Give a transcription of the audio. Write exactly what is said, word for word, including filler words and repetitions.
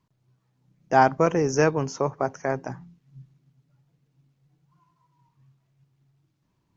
درباره زبون صحبت کردن